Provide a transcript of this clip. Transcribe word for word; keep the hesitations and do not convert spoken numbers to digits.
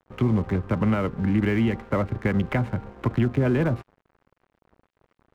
Turno, que estaba en una librería que estaba cerca de mi casa, porque yo quería leer así.